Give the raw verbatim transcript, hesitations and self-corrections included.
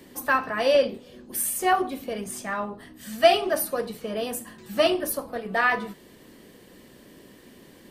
Mostrar para ele o seu diferencial, vem da sua diferença, vem da sua qualidade.